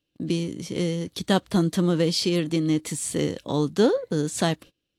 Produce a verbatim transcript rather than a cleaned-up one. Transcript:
bir e, kitap tanıtımı ve şiir dinletisi oldu. E, Sarp